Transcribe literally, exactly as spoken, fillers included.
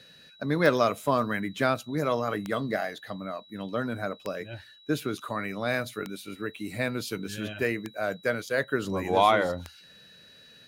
I mean, we had a lot of fun, Randy Johnson. We had a lot of young guys coming up, you know, learning how to play. Yeah. This was Corny Lansford. This was Ricky Henderson. This yeah. was David uh, Dennis Eckersley. McGuire.